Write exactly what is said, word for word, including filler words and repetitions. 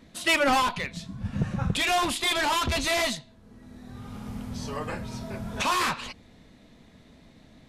Stephen Hawkins. Do you know who Stephen Hawkins is? Sort of. Ha!